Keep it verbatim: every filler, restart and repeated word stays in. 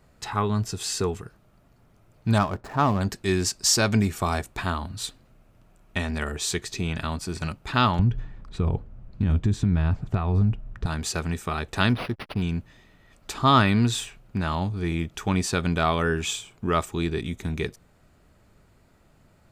talents of silver. Now, a talent is seventy-five pounds, and there are sixteen ounces in a pound. So, you know, do some math. one thousand times seventy-five times sixteen times, now, the twenty-seven dollars roughly that you can get.